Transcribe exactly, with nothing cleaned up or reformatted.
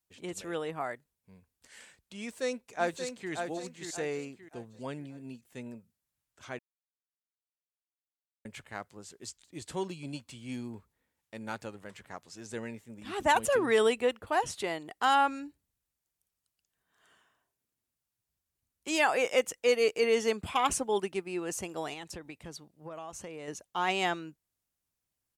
It's really hard. Hmm. Do you think, I was just curious, what would you say the one unique thing Heidi venture capitalists is, is totally unique to you and not to other venture capitalists? Is there anything that you God, that's a to? really good question. Um, you know, it, it's it it is impossible to give you a single answer, because what I'll say is I am